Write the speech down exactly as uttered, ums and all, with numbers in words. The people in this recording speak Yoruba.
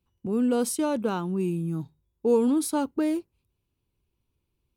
Mò ń lọ sí ọ̀dọ̀ àwọn èèyàn. Oòrùn sọ pé.